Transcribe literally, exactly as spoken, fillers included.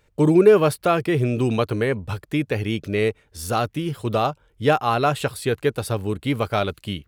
قرون وسطی کے ہندو مت میں بھکتی تحریک نے ذاتی خدا یا اعلی شخصیت کے تصور کی وکالت کی۔